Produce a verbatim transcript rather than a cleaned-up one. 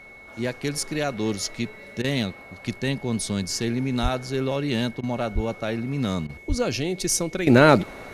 E aqueles criadores que têm, que têm condições de ser eliminados, ele orienta o morador a estar eliminando. Os agentes são treinados